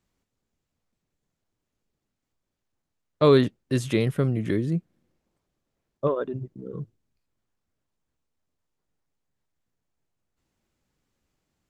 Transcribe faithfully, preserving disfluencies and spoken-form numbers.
Oh, is, is Jane from New Jersey? Oh, I didn't know.